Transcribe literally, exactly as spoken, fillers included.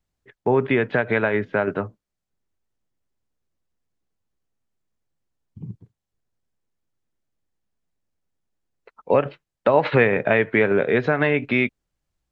बहुत ही अच्छा खेला इस साल तो। और टफ है आईपीएल, ऐसा नहीं कि